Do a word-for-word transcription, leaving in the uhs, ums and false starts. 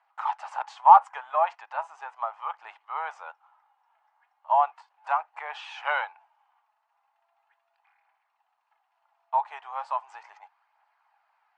Gott, das hat schwarz geleuchtet. Das ist jetzt mal wirklich böse. Und Dankeschön. Okay, du hörst offensichtlich nicht.